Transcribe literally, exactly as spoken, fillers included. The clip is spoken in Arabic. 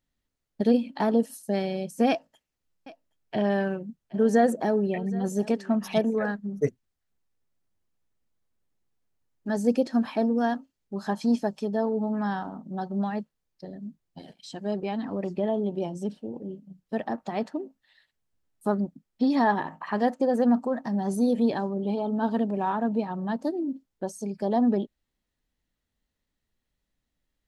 ر ألف آه، ساء. آه، لذاذ قوي يعني، مزيكتهم حلوة. مزيكتهم حلوة وخفيفة كده، وهم مجموعة آه، شباب يعني، أو رجالة اللي بيعزفوا الفرقة بتاعتهم. ففيها حاجات كده زي ما تكون أمازيغي، أو اللي هي المغرب العربي عامة، بس الكلام